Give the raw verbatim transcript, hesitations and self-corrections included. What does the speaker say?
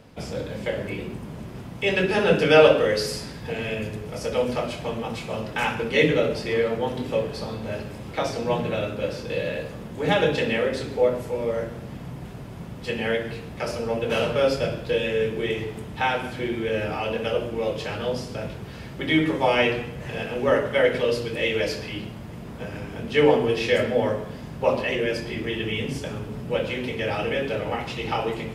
fair deal. Independent developers, uh, as I don't touch upon much about app and game developers here, I want to focus on the custom ROM developers. Uh, we have a generic support for generic custom ROM developers that uh, we have through uh, our Developer World channels that we do provide uh, and work very close with A U S P. Uh, and Johan will share more what A U S P really means and what you can get out of it, and actually how we can